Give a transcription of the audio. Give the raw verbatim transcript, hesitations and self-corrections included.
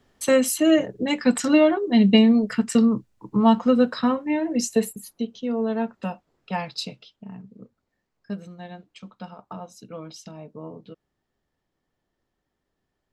Sesine katılıyorum. Yani benim katılmakla da kalmıyorum. İstatistiki olarak da gerçek. Yani bu kadınların çok daha az rol sahibi olduğu.